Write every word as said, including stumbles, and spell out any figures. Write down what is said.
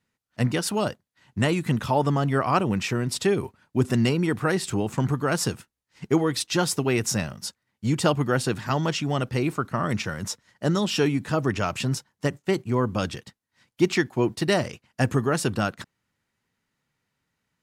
And guess what? Now you can call them on your auto insurance too with the Name Your Price tool from Progressive. It works just the way it sounds. You tell Progressive how much you want to pay for car insurance, and they'll show you coverage options that fit your budget. Get your quote today at progressive dot com.